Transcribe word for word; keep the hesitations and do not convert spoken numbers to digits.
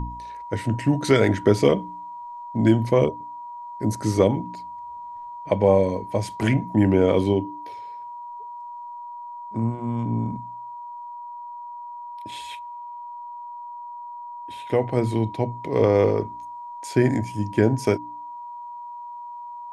Weil ich finde klug sein eigentlich besser, in dem Fall, insgesamt. Aber was bringt mir mehr? Also, mh, ich, ich glaube also Top äh, zehn Intelligenz.